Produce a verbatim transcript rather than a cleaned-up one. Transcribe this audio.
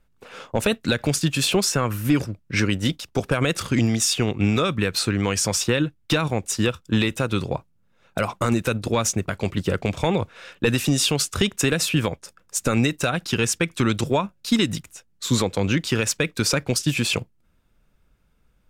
En fait, la Constitution, c'est un verrou juridique pour permettre une mission noble et absolument essentielle, garantir l'état de droit. Alors, un état de droit, ce n'est pas compliqué à comprendre. La définition stricte est la suivante. C'est un état qui respecte le droit qu'il édicte, sous-entendu qui respecte sa Constitution.